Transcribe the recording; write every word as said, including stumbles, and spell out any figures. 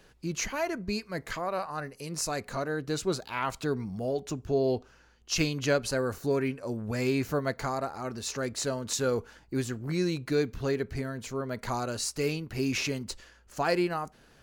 You try to beat Makata on an inside cutter. This was after multiple changeups that were floating away from Makata out of the strike zone. So it was a really good plate appearance for Makata, staying patient, fighting off.